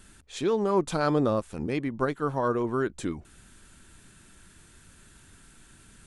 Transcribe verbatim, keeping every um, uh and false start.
She'll know time enough and maybe break her heart over it too.